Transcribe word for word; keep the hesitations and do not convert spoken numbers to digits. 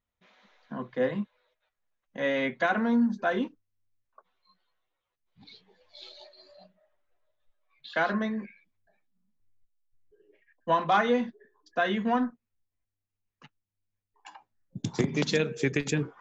Ok. Eh, Carmen, ¿está ahí? Carmen. Juan Valle, ¿está ahí, Juan? Sí, teacher, sí, teacher.